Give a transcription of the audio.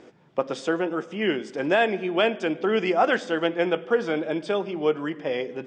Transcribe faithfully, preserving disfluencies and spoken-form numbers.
But the servant refused, and then he went and threw the other servant in the prison until he would repay the